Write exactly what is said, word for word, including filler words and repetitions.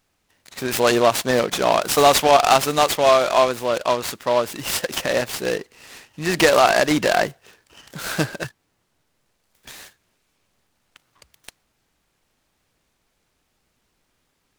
Because it's like your last meal, do you know? So that's why, as and that's why I was like, I was surprised that you said K F C. You just get that any day.